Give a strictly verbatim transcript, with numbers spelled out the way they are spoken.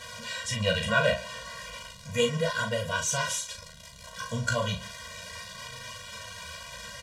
Sind ja der Knaller. Wenn du aber was sagst, und Cory,